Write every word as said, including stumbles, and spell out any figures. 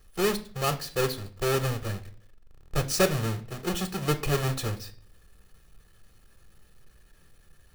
First, Mark's face was bored and blank, but suddenly an interested look came into it.